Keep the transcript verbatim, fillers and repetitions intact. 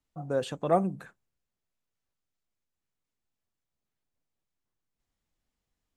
شطرنج.